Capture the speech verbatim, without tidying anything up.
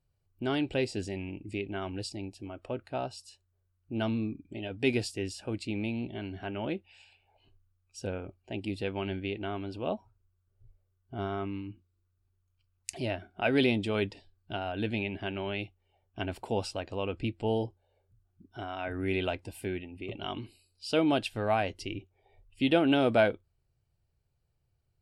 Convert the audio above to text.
nine places in Vietnam listening to my podcast. Num, you know, biggest is Ho Chi Minh and Hanoi. So thank you to everyone in Vietnam as well. Um, yeah, I really enjoyed uh, living in Hanoi. And of course, like a lot of people, uh, I really like the food in Vietnam. So much variety. If you don't know about